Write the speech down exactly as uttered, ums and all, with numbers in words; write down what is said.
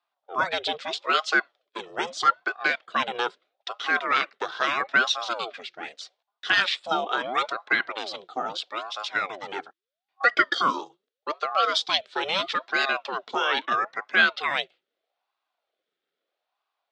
Mortgage interest rates in, in one segment not great enough to counteract the higher prices and interest rates. Cash flow on rental properties in Coral Springs is harder than ever. Make a call with the real estate financial planner to apply or a proprietary